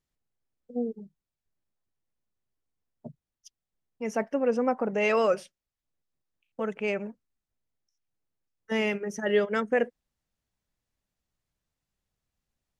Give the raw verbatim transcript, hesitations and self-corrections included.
Mm. Exacto, por eso me acordé de vos, porque eh, me salió una oferta.